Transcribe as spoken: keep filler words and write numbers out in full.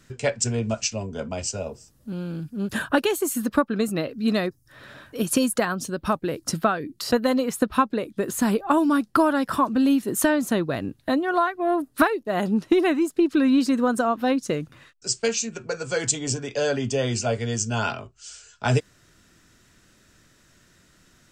kept him in much longer myself. Mm-hmm. I guess this is the problem, isn't it? You know, it is down to the public to vote, but then it's the public that say, oh my God, I can't believe that so-and-so went. And you're like, well, vote then. You know, these people are usually the ones that aren't voting. Especially when the voting is in the early days like it is now. I think